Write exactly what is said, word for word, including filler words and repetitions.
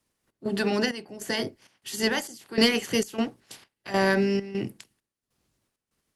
ou demander des conseils. Je sais pas si tu connais l'expression. euh,